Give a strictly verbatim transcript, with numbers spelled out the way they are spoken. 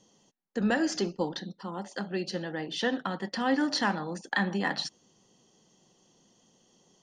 The most important parts of regeneration are the tidal channels and the adjacency.